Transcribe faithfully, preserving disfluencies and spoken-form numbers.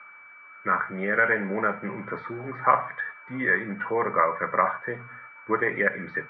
Nach mehreren Monaten Untersuchungshaft, die er in Torgau verbrachte, wurde er im September